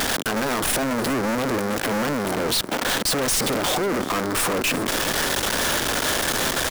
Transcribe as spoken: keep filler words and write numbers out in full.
I now found you meddling with her money matters, so as to get a hold upon her fortune.